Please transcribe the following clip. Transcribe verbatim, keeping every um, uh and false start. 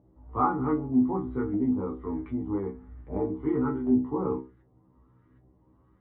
five hundred forty-seven meters from Kitwe and three hundred twelve